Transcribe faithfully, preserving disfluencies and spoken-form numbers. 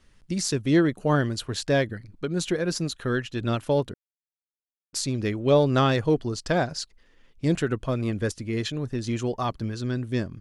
These severe requirements were staggering, but Mister Edison's courage did not falter. It seemed a well-nigh hopeless task. He entered upon the investigation with his usual optimism and vim.